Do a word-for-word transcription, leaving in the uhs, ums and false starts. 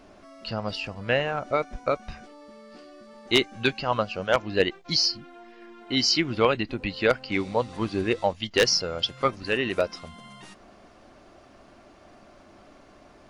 Karma sur mer, hop, hop. Et de Karma sur mer, vous allez ici. Et ici, vous aurez des topiqueurs qui augmentent vos E V en vitesse à chaque fois que vous allez les battre.